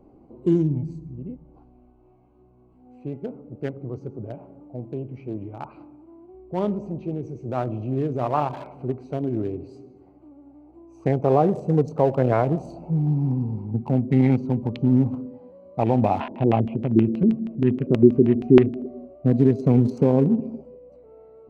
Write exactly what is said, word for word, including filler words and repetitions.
Inspire. Fica o tempo que você puder, com o peito cheio de ar. Quando sentir necessidade de exalar, flexiona os joelhos. Senta lá em cima dos calcanhares e compensa um pouquinho a lombar. Relaxa a cabeça, deixa a cabeça descer na direção do solo.